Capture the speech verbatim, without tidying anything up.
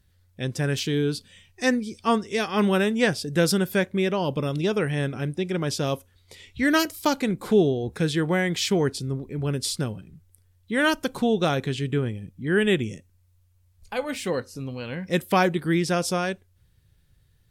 and tennis shoes. And on on one end, yes, it doesn't affect me at all. But on the other hand, I'm thinking to myself, you're not fucking cool because you're wearing shorts in the when it's snowing. You're not the cool guy because you're doing it. You're an idiot. I wear shorts in the winter. At five degrees outside?